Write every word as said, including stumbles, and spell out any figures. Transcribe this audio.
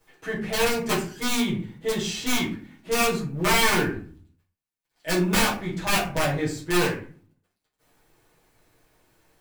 preparing to feed his sheep, his word, and not be taught by his Spirit.